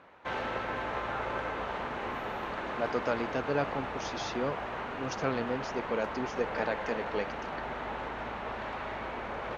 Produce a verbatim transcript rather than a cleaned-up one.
La totalitat de la composició mostra elements decoratius de caràcter eclèctic.